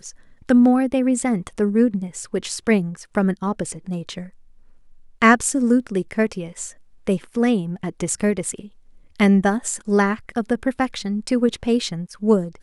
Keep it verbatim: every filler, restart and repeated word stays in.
themselves, the more they resent the rudeness which springs from an opposite nature. Absolutely courteous, they flame at discourtesy, and thus lack of the perfection to which patience would